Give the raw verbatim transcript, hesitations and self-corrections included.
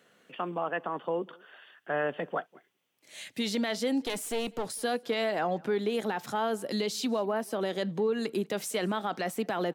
Alexandre Barrette, entre autres. Euh, fait que ouais. Puis j'imagine que c'est pour ça qu'on peut lire la phrase « Le Chihuahua sur le Red Bull est officiellement remplacé par le